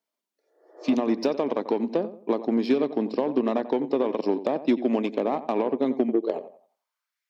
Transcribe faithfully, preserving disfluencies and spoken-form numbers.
Finalitzat el recompte, la Comissió de Control donarà compte del resultat i ho comunicarà a l'òrgan convocant.